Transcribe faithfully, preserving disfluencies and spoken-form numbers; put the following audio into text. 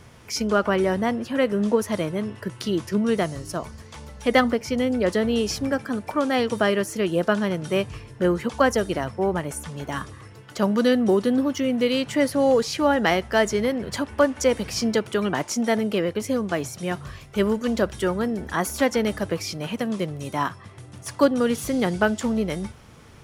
백신과 관련한 혈액 응고 사례는 극히 드물다면서 해당 백신은 여전히 심각한 코로나십구 바이러스를 예방하는 데 매우 효과적이라고 말했습니다. 정부는 모든 호주인들이 최소 시월 말까지는 첫 번째 백신 접종을 마친다는 계획을 세운 바 있으며 대부분 접종은 아스트라제네카 백신에 해당됩니다. 스콧 모리슨 연방 총리는